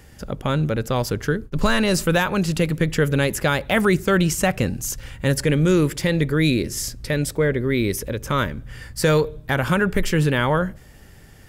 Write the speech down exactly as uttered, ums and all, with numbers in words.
a pun, but it's also true. The plan is for that one to take a picture of the night sky every thirty seconds, and it's gonna move ten degrees, ten square degrees at a time. So at one hundred pictures an hour,